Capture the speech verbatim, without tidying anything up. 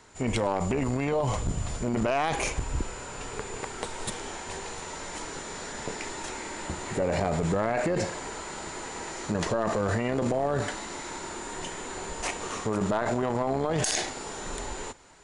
You can draw a big wheel in the back. You gotta have the bracket and the proper handlebar for the back wheel only.